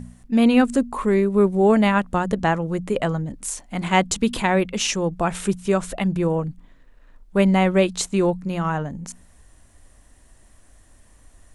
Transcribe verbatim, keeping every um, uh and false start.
Many of the crew were worn out by the battle with the elements and had to be carried ashore by Frithjof and Bjorn when they reached the Orkney Islands.